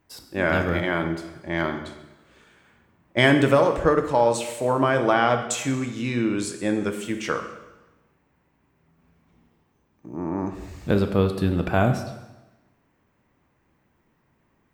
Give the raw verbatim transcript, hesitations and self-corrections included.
Yeah, Never. and and and develop protocols for my lab to use in the future. Mm. As opposed to in the past?